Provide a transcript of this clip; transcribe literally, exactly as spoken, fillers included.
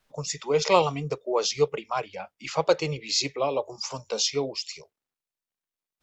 constitueix l'element de cohesió primària i fa patent i visible la confrontació-ostió.